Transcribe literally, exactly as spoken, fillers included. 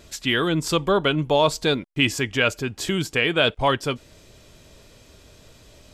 next year in suburban Boston. He suggested Tuesday that parts of